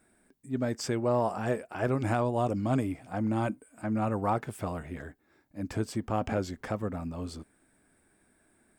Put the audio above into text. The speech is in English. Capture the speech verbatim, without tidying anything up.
you might say, well, I, I don't have a lot of money. I'm not I'm not a Rockefeller here. And Tootsie Pop has you covered on those.